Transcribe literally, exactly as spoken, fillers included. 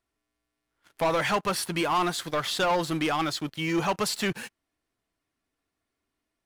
Father, help us to be honest with ourselves and be honest with you. Help us to